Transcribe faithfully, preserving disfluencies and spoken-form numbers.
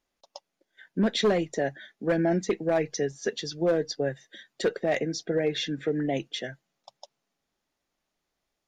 Much later, Romantic writers such as Wordsworth took their inspiration from nature.